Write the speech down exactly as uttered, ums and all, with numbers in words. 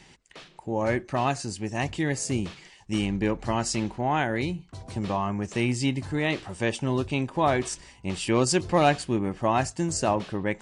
Quote prices with accuracy. The inbuilt price inquiry, combined with easy to create professional looking quotes, ensures that products will be priced and sold correctly.